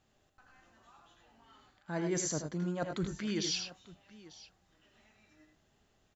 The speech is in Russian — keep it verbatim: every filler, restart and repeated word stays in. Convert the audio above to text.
алиса ты меня тупишь